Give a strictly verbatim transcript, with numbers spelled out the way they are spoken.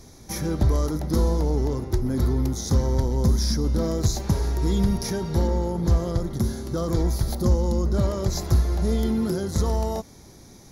که بردار نگونسار شده است، این که با مرگ در افتاده است، این هزار